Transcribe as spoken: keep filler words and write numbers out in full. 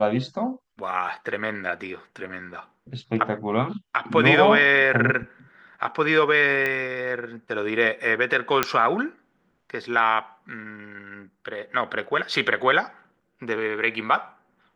¿La has visto? Buah, tremenda, tío, tremenda. ¿Has, Espectacular. has Y podido luego, también- ver, has podido ver, te lo diré, eh, Better Call Saul, que es la, mm, pre- no, precuela, sí, precuela de Breaking Bad?